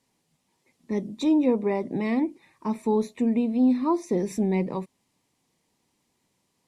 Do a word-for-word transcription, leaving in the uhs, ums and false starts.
The gingerbread men are forced to live in houses made of